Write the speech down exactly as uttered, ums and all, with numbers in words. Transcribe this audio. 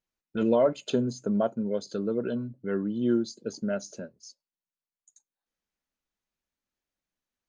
The large tins the mutton was delivered in were reused as mess tins.